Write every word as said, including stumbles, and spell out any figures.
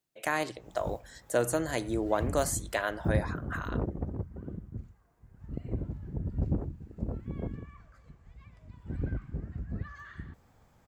佳廉道就真係要搵個時間去行下